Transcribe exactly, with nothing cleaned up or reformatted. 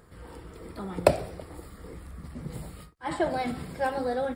Don't mind me. I should win because I'm a little